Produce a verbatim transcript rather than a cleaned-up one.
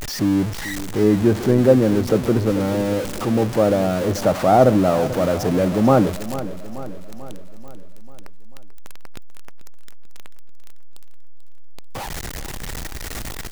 Sí, eh, yo estoy engañando a esta persona como para estafarla o para hacerle algo malo.